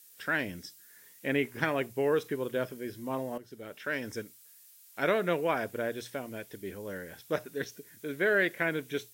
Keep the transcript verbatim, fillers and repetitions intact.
trains. And he kind of like bores people to death with these monologues about trains. And I don't know why, but I just found that to be hilarious. But there's, there's very kind of just